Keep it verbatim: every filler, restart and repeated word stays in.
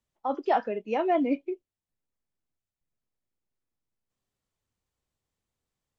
अब क्या कर दिया मैंने?